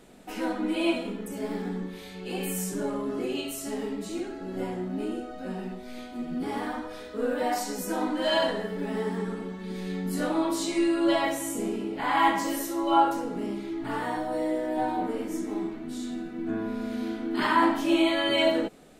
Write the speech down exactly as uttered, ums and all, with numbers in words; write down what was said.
Coming down, it slowly turned. You let me burn, and now we're ashes on the ground. Don't you ever say I just walked away. I will always want you. I can't live